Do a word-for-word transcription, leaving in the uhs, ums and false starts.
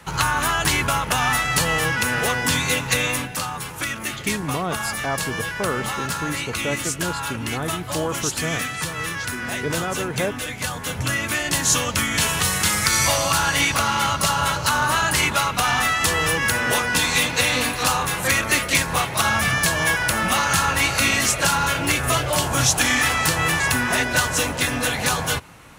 Two months after the first, increased effectiveness to ninety-four percent. In another hit,